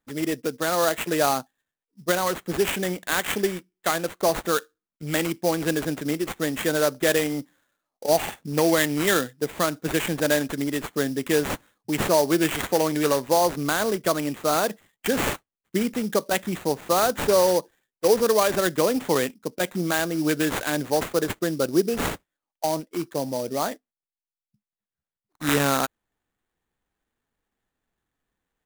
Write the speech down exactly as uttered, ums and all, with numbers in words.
You mean it, but Brennauer actually, uh, Brennauer's positioning actually kind of cost her many points in this intermediate sprint. She ended up getting off nowhere near the front positions in that intermediate sprint because we saw Wiebes just following the wheel of Vos, Manley coming in third, just beating Kopecky for third. So those are the riders that are going for it. Kopecky, Manley, Wiebes, and Vos for the sprint, but Wiebes on eco mode, right? Yeah.